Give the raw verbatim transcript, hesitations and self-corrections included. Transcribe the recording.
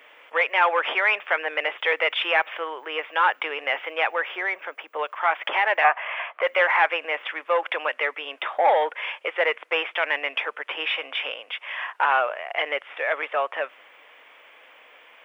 Right now we're hearing from the minister that she absolutely is not doing this, and yet we're hearing from people across Canada that they're having this revoked, and what they're being told is that it's based on an interpretation change, uh, and it's a result of